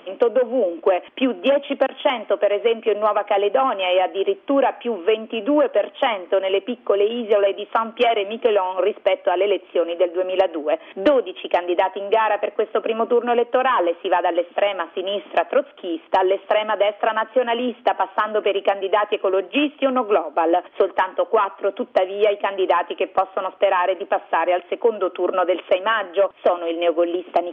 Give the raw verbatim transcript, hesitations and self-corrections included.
dovunque, più dieci per cento per esempio in Nuova Caledonia e addirittura più ventidue per cento nelle piccole isole di Saint-Pierre e Miquelon rispetto alle elezioni del duemiladue. dodici candidati in gara per questo primo turno elettorale, si va dall'estrema sinistra trotskista all'estrema destra nazionalista, passando per i candidati ecologisti o no global. Soltanto quattro tuttavia i candidati che possono sperare di passare al secondo turno del sei maggio. Sono il neogollista